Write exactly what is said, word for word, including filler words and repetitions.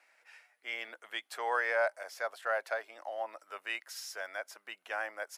in Victoria. Uh, South Australia taking on the Vics, and that's a big game. That's